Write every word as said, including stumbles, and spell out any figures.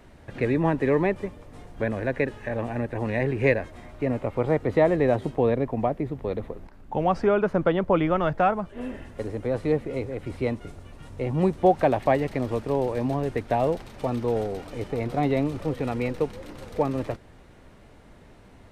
La que vimos anteriormente, bueno, es la que a nuestras unidades ligeras y a nuestras fuerzas especiales le da su poder de combate y su poder de fuego. ¿Cómo ha sido el desempeño en polígono de esta arma? El desempeño ha sido eficiente. Es muy poca las fallas que nosotros hemos detectado cuando este, entran ya en funcionamiento, cuando nuestras